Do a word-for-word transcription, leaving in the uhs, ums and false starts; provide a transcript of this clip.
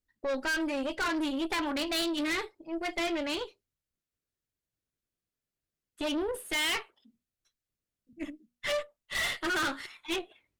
Ủa con gì, cái con gì cái trong màu đen đen gì hả? Em quên tên rồi nè. Chính xác. À, em,